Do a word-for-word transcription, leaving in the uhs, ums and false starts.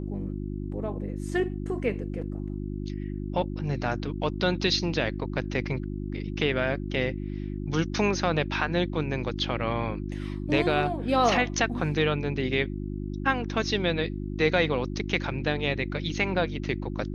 조금 뭐라 그래 슬프게 느낄까 봐. 어, 근데 나도 어떤 뜻인지 알 것 같아. 그, 이렇게 막 이렇게 물풍선에 바늘 꽂는 것처럼 내가 어, 야, 살짝 건드렸는데 이게 팡 터지면은 내가 이걸 어떻게 감당해야 될까? 이 생각이 들 것 같아.